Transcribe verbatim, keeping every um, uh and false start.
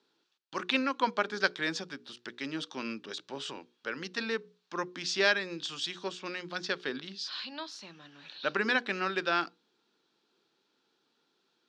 ¿Por qué no compartes la crianza de tus pequeños con tu esposo? Permítele propiciar en sus hijos una infancia feliz. Ay, no sé, Manuel. La primera que no le da